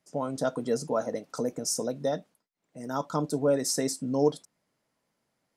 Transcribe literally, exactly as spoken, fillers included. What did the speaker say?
pointer, I could just go ahead and click and select that, and I'll come to where it says node